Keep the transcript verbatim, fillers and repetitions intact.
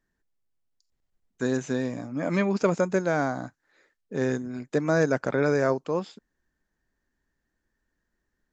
Sí, sí. A mí, a mí me gusta bastante la, el tema de la carrera de autos.